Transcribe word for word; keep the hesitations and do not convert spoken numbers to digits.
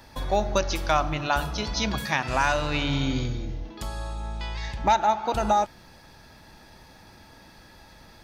cô bật chỉ có mình lắng chỉ chỉ một khản lời bắt óc cô đã đo